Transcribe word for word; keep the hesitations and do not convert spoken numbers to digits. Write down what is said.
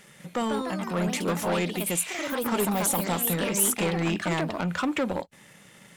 boat I'm going to avoid because putting myself out there is scary and uncomfortable.